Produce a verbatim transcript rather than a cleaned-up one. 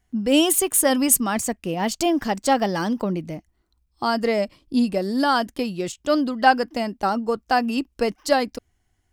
Basic service ಮಾಡ್ಸಕ್ಕೆ ಅಷ್ಟೇನ್ ಖರ್ಚಾಗಲ್ಲ ಅನ್ಕೊಂಡಿದ್ದೆ, ಆದ್ರೆ ಈಗೆಲ್ಲ ಅದ್ಕೆ ಎಷ್ಟೊಂದ್ ದುಡ್ಡಾಗತ್ತೆ ಅಂತ ಗೊತ್ತಾಗಿ ಪೆಚ್ಚಾಯ್ತು.